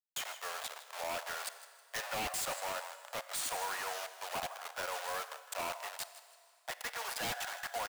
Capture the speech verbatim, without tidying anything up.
YouTubers and bloggers, and not someone professorial, for lack of a better word, than Dawkins. I think it was actually